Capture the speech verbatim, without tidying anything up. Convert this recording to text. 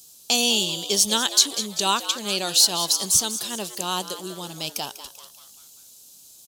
aim is not to indoctrinate ourselves in some kind of God that we want to make up.